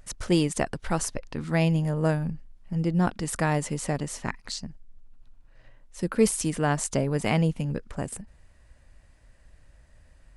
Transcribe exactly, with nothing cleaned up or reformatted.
was pleased at the prospect of reigning alone, and did not disguise her satisfaction. So Christie's last day was anything but pleasant.